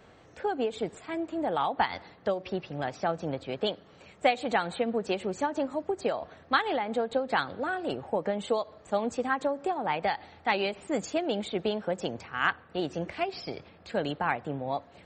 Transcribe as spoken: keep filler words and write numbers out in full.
特别是餐厅的老板都批评了宵禁的决定。在市长宣布结束宵禁后不久，马里兰州州长拉里·霍根说，从其他州调来的大约四千名士兵和警察也已经开始撤离巴尔的摩。